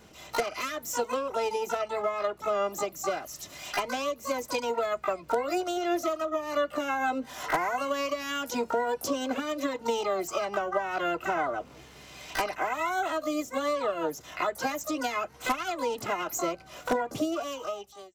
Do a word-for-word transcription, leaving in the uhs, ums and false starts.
that absolutely these underwater plumes exist. And they exist anywhere from forty meters in the water column all the way down to fourteen hundred meters in the water column. And all of these layers are testing out highly toxic for P A Hs.